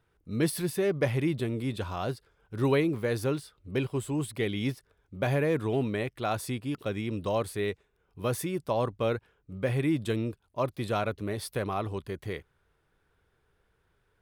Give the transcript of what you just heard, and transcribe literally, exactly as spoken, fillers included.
مصر سے بحری جنگی جہاز روئنگ ویسلز بالخصوص گیلیز بحیرہ روم میں کلاسیکی قدیم دور سے وسیع طور پر بحری جنگ اور تجارت میں استعمال ہوتے تھے.